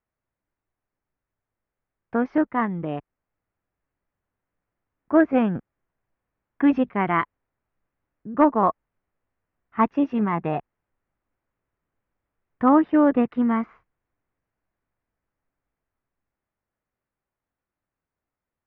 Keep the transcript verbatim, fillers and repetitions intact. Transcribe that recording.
図書館で午前くじから午後はちじまで投票できます。